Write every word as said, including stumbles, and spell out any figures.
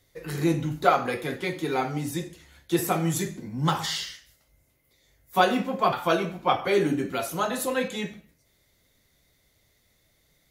redoutable, quelqu'un qui la musique, que sa musique marche. Fally Ipupa, Fally Ipupa paye le déplacement de son équipe.